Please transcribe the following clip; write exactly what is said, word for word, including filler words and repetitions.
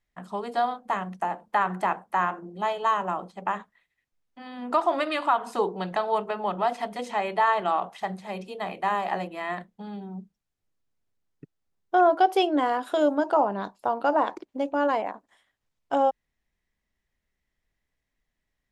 เขาก็จะต้องตามตามตามจับตามไล่ล่าเราใช่ปะอืมก็คงไม่มีความสุขเหมือนกังวลไปหมดว่าฉันจะใช้ได้หรอฉันใช้ที่ไหนได้อะไรเงี้ยอืมเออก็จริงนะคือเมื่อก่อนอะตองก็แบบเรียกว่าอะไรอะ